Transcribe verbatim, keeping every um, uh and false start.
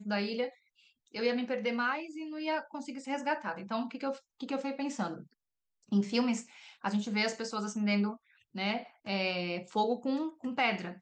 da ilha, eu ia me perder mais e não ia conseguir ser resgatada. Então, o que que eu, o que que eu fui pensando? Em filmes, a gente vê as pessoas acendendo, né, é, fogo com, com pedra.